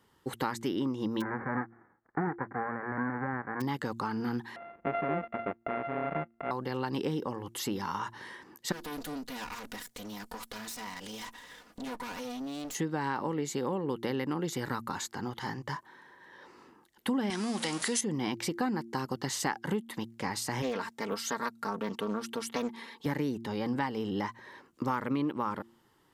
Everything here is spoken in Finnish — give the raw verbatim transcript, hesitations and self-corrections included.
puhtaasti inhimillisen ulkopuolellemme jäävän näkökannan, rakkaudellani ei ollut sijaa. Saatoin tuntea Albertinia kohtaan sääliä, joka ei niin syvää olisi ollut, ellen olisi rakastanut häntä. Tulee muuten kysyneeksi, kannattaako tässä rytmikkäässä heilahtelussa rakkauden tunnustusten ja riitojen välillä varmin var